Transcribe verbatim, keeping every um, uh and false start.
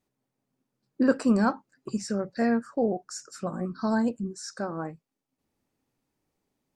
Looking up, he saw a pair of hawks flying high in the sky.